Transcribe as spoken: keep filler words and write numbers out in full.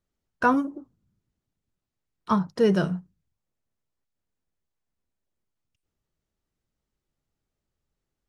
刚，哦，对的。